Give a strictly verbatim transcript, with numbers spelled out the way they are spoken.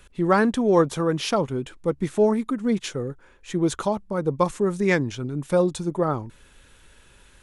He ran towards her and shouted, but before he could reach her, she was caught by the buffer of the engine and fell to the ground.